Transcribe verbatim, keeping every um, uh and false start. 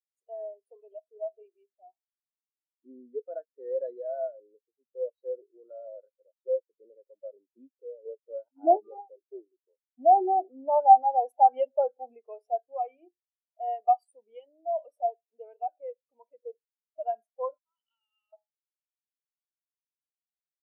eh, sobre la ciudad de Ibiza. Y yo para acceder allá necesito hacer una reservación, se tiene que comprar un ticket o eso es no, abierto al público. No, no, nada, nada, está abierto al público. O sea, tú ahí eh, vas subiendo, o sea, de verdad que como que te transporta